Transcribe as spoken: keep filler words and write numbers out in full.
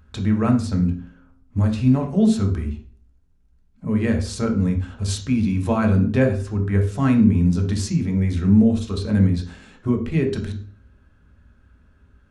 To be ransomed, might he not also be? Oh yes, certainly, a speedy, violent death would be a fine means of deceiving these remorseless enemies who appeared to